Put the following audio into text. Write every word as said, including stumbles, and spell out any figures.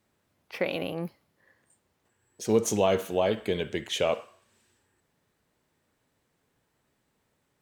training. So what's life like in a big shop?